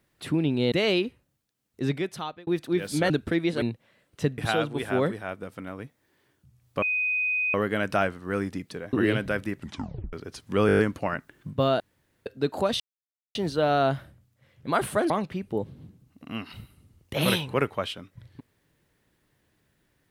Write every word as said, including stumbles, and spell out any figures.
tuning in. Today is a good topic. We've we've yes, met sir. the previous we, to we have, before. We have, we have definitely. But we're gonna dive really deep today. We're gonna dive deep into it. It's really, really important. But the question is, uh, am I friends with wrong people? Mm. Dang. What a, what a question.